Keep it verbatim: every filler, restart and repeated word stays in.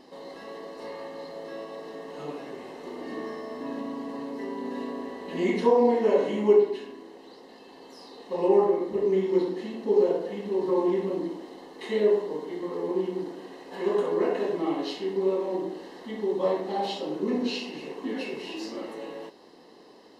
And he told me that he would, the Lord would put me with people that people don't even care for, people don't even look or recognize, people that don't, people bypass them, ministers or preachers.